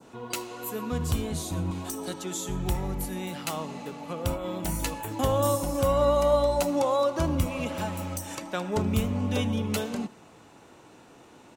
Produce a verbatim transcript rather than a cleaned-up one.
怎么接受？他就是我最好的朋友。哦哦，我的女孩，当我面对你们。